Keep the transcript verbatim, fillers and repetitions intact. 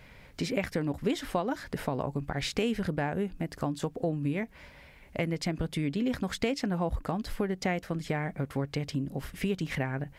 Het is echter nog wisselvallig. Er vallen ook een paar stevige buien met kans op onweer. En de temperatuur die ligt nog steeds aan de hoge kant voor de tijd van het jaar. Het wordt dertien of veertien graden.